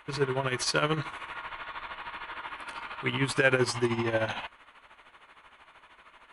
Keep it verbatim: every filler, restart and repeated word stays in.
Visit one eighty-seven. We use that as the uh,